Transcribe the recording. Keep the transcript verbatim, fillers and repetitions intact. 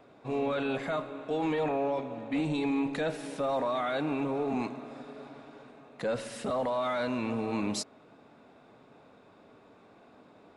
هو الحق من ربهم كفر عنهم كفر عنهم